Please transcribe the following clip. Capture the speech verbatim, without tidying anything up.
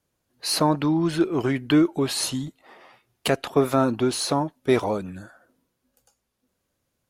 cent douze rue deux Aussy, quatre-vingts, deux cents, Péronne